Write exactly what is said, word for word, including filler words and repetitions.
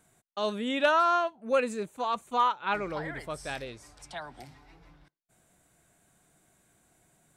Alvida? What is it? Fa fa? I don't know Pirates. Who the fuck that is. It's terrible.